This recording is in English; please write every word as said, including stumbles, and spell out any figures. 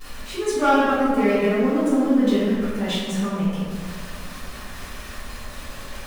She was brought up on the theory that a woman's only legitimate profession is homemaking.